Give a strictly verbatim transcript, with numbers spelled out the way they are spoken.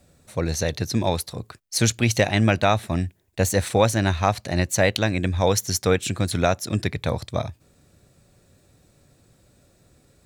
volle Seite zum Ausdruck. So spricht er einmal davon, dass er vor seiner Haft eine Zeit lang in dem Haus des deutschen Konsulats untergetaucht war.